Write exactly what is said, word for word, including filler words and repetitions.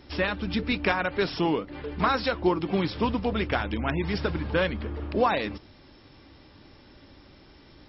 certo de picar a pessoa. Mas, de acordo com um estudo publicado em uma revista britânica, o Aedes